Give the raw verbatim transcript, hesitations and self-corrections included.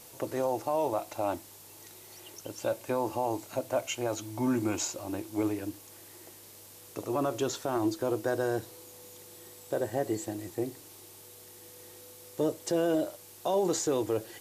but the old hall that time. Except the old hall actually has Gulmus on it, William. But the one I've just found's got a better, better head, if anything. But uh, all the silver,